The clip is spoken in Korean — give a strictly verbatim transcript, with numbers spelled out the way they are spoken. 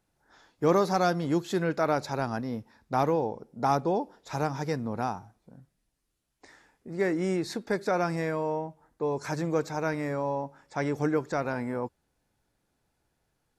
여러 사람이 육신을 따라 자랑하니 나로 나도 자랑하겠노라. 이게 이 스펙 자랑해요. 또 가진 것 자랑해요. 자기 권력 자랑해요.